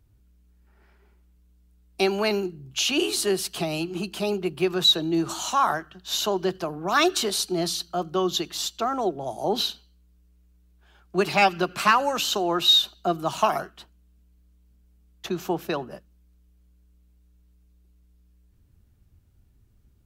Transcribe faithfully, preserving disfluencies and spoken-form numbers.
And when Jesus came, he came to give us a new heart so that the righteousness of those external laws would have the power source of the heart to fulfill it.